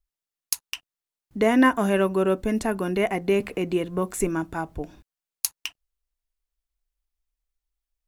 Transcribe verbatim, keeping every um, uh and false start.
Diana ohero goro pentagonde adek e dier boksi ma papo.